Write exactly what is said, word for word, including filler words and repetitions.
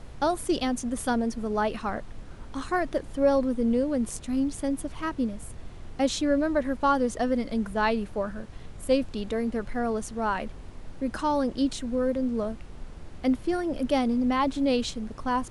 Elsie answered the summons with a light heart, a heart that thrilled with a new and strange sense of happiness, as she remembered her father's evident anxiety for her safety during their perilous ride, recalling each word and look, and feeling again in imagination the clasp